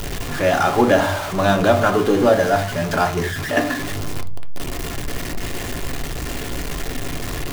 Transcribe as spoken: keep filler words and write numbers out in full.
kayak aku udah menganggap Naruto itu adalah yang terakhir.